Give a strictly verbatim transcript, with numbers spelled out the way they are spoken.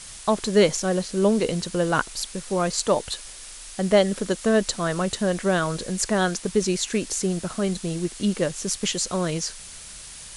After this I let a longer interval elapse before I stopped, and then for the third time I turned round and scanned the busy street scene behind me with eager, suspicious eyes.